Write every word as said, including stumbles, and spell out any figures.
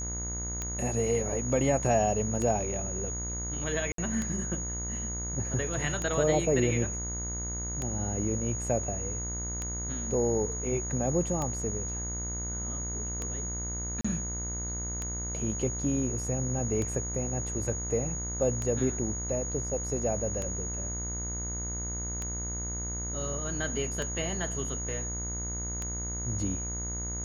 अरे भाई बढ़िया था यार, ये मजा आ गया मतलब। मजा आ गया ना। देखो है ना दरवाजा एक तरीके का। हाँ यूनिक सा था ये। तो एक मैं पूछूं आपसे फिर? हाँ पूछ लो भाई। ठीक है कि उसे हम ना देख सकते हैं ना छू सकते हैं, पर जब ये टूटता है तो सबसे ज्यादा दर्द होता है। ना देख सकते हैं ना छू सकते हैं जी।